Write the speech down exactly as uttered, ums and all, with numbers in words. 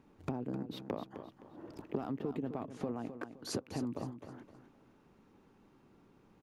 balance, but like I'm talking about for like September.